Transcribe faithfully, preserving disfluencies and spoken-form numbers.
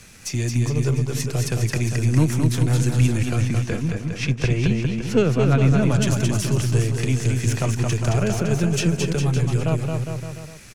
ție, dincolo de situația de criză, nu funcționează bine ca sistem. Și trei, să analizăm aceste măsuri de criză fiscal-bugetară, să vedem ce putem ameliora